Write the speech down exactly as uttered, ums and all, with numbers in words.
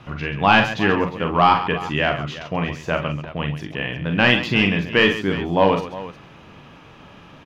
averaging. Last year with the Rockets, he averaged twenty-seven points a game. The nineteen is basically the lowest